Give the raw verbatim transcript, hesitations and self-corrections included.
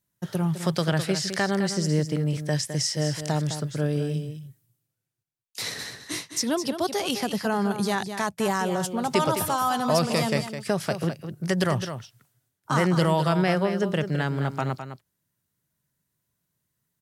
Φωτογραφίσεις κάναμε στις δύο τη νύχτα, στις εφτά και μισή το πρωί. Συγγνώμη, και πότε είχατε χρόνο για κάτι άλλο? Ας πούμε, να πάω να φάω ένα μεσημέρι. Ποιο φάω? Δεν τρως. Δεν τρώγαμε. Εγώ δεν πρέπει να ήμουν πάνω πάνω.